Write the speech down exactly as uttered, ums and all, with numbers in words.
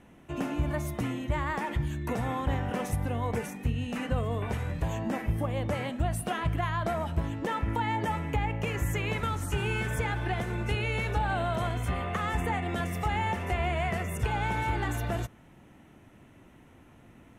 y respirar con el rostro vestido. No fue de nuestro agrado, no fue lo que quisimos, y si aprendimos a ser más fuertes que las personas.